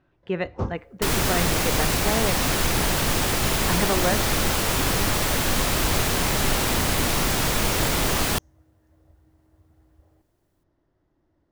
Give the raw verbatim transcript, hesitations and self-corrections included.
give it, like, this is what I need to get done today. And I have a list.